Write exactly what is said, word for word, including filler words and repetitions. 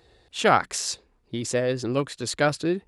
"Shucks," he says and looks disgusted.